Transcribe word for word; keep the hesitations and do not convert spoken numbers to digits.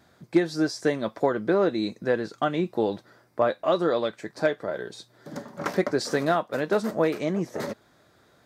gives this thing a portability that is unequaled by other electric typewriters. Pick this thing up and it doesn't weigh anything.